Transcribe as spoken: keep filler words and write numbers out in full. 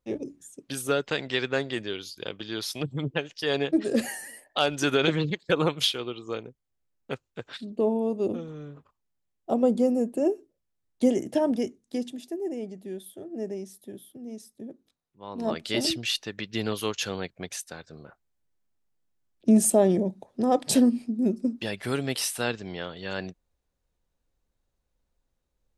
Evet. Biz zaten geriden geliyoruz ya, biliyorsun. Belki yani anca dönemeye kalamış oluruz hani. Doğru. Hmm. Ama gene de gel tam ge- geçmişte nereye gidiyorsun? Nereye istiyorsun? Ne istiyor? Ne Vallahi yapacaksın? geçmişte bir dinozor çağına gitmek isterdim ben. İnsan yok. Ne yapacaksın? Ya görmek isterdim ya. Yani